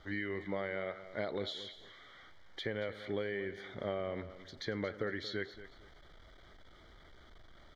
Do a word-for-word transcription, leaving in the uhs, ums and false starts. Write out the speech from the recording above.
View of my uh, Atlas ten F lathe. Um, it's a ten by thirty-six.